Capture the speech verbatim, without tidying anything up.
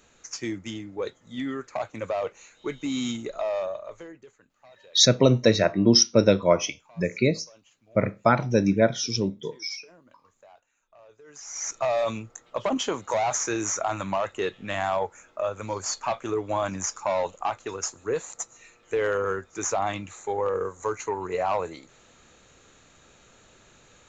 to be what you're talking about would be a very different project. S'ha plantejat l'ús pedagògic d'aquest per part de diversos autors. There's um, a bunch of glasses on the market now. Uh, the most popular one is called Oculus Rift. They're designed for virtual reality.